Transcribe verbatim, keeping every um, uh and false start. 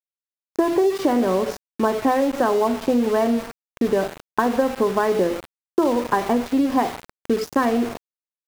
Certain channels my parents are watching went to the other provider, so I actually had to sign